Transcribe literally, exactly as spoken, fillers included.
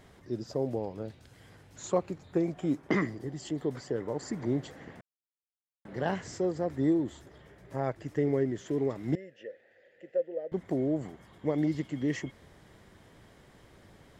eles são bons, né? Só que tem que, eles tinham que observar o seguinte, graças a Deus, aqui tem uma emissora, uma mídia que está do lado do povo, uma mídia que deixa o